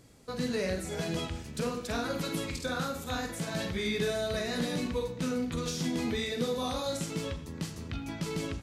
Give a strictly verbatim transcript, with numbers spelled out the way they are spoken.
Die Lehrzeit, total verzicht auf Freizeit, wieder lernen, buckeln, kuschen wie noch was.